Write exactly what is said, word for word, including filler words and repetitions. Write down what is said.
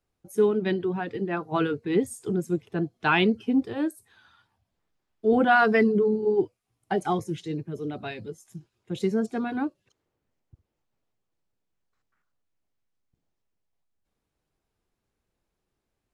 wenn du halt in der Rolle bist und es wirklich dann dein Kind ist, oder wenn du als außenstehende Person dabei bist. Verstehst du, was ich da meine?